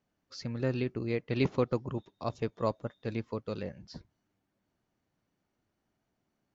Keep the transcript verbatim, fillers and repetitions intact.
Similarly to a telephoto group of a proper telephoto lens.